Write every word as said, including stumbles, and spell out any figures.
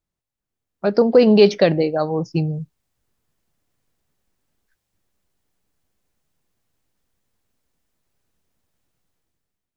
और तुमको इंगेज कर देगा वो उसी में।